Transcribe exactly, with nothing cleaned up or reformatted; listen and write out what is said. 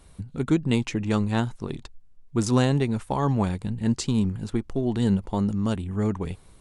a good-natured young athlete, was landing a farm wagon and team as we pulled in upon the muddy roadway.